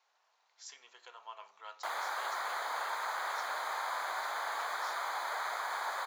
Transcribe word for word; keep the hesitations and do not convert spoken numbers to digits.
significant amount of grants and space.